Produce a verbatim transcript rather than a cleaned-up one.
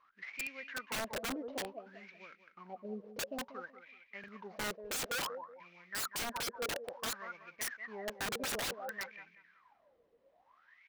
You see what you're going to undertake is work, and it means sticking to it, and you deserve to work for it, and we're not going to put all of the best years of your life for nothing.